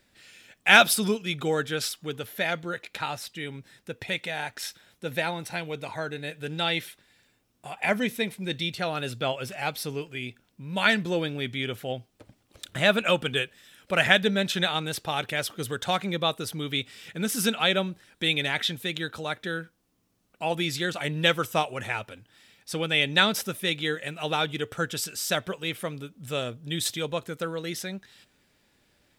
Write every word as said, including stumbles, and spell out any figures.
Absolutely gorgeous with the fabric costume, the pickaxe, the Valentine with the heart in it, the knife, uh, everything from the detail on his belt is absolutely mind-blowingly beautiful. I haven't opened it, but I had to mention it on this podcast because we're talking about this movie, and this is an item, being an action figure collector all these years, I never thought would happen. So when they announced the figure and allowed you to purchase it separately from the, the new Steelbook that they're releasing,